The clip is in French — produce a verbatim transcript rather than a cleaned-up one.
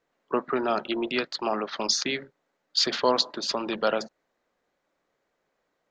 Reprenant immédiatement l'offensive, ses forces de s'en débarrasser.